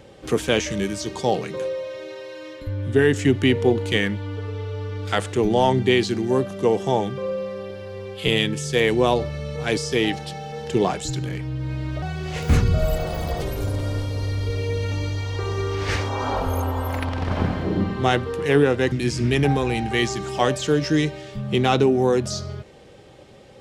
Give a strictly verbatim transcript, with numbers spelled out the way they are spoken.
profession, it is a calling. Very few people can, after long days at work, go home and say, well, I saved two lives today. My area of expertise is minimally invasive heart surgery. In other words,